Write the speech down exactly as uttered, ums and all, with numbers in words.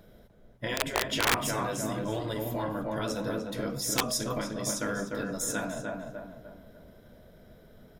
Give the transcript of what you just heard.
Andrew Johnson is the only former president to have subsequently served in the Senate.